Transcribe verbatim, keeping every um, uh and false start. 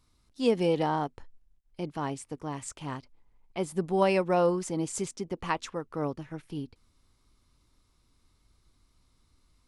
"Give it up," advised the glass cat, as the boy arose and assisted the Patchwork Girl to her feet.